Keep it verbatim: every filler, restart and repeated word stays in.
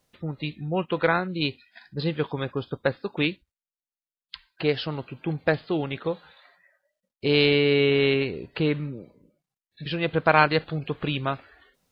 punti molto grandi, ad esempio come questo pezzo qui, che sono tutto un pezzo unico e che bisogna prepararli appunto prima